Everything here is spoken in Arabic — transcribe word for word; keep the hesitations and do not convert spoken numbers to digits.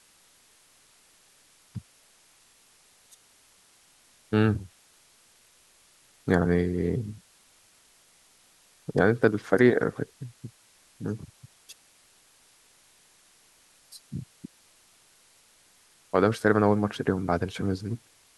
مم. يعني يعني انت الفريق. مم. هو ده مش تقريبا اول ماتش ليهم بعد الشامبيونز ليج؟